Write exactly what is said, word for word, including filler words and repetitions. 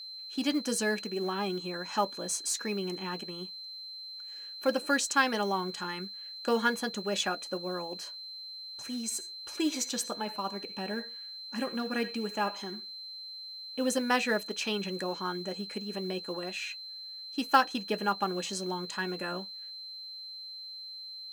He didn't deserve to be lying here, helpless, screaming in agony. For the first time in a long time, Gohan sent a wish out to the world. Please, please just let my father get better. I don't know what I'd do without him. It was a measure of the change in Gohan that he could even make a wish. He thought he'd given up on wishes a long time ago.